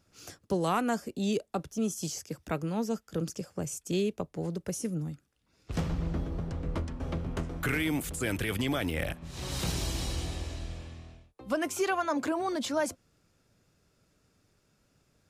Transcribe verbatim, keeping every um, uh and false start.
планах и оптимистических прогнозах крымских властей по поводу посевной. Крым в центре внимания. В аннексированном Крыму началась